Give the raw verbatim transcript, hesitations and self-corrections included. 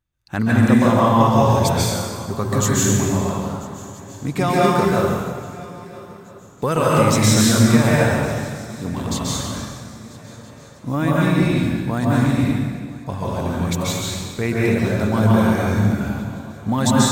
Hän meni tapaamaan paholaista, joka kysyi Jumalalta, mikä on vikana? Paratiisissa on käärä, Jumala sanoi. Vai niin, vai niin, paholainen vastasi, peittelemättä maitoa ja hymyä.